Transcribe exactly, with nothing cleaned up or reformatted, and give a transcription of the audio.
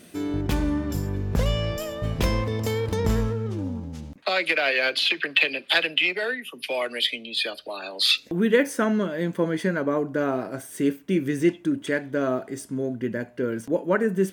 Hi, g'day. Uh, it's Superintendent Adam Dewberry from Fire and Rescue New South Wales. We read some uh, information about the uh, safety visit to check the smoke detectors. What, what is this